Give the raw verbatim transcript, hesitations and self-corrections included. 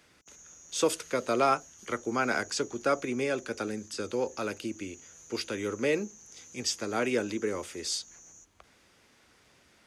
Softcatalà recomana executar primer el catalanitzador a l'equip i, posteriorment, instal·lar-hi el LibreOffice.